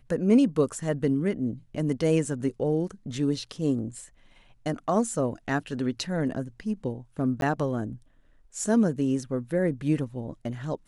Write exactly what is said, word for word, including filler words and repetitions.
But many books had been written in the days of the old Jewish kings, and also after the return of the people from Babylon. Some of these were very beautiful and helped